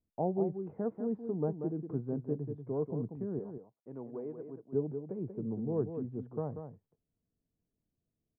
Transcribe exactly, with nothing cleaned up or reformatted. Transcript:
always carefully selected and presented historical material in a way that would build faith in the Lord Jesus Christ.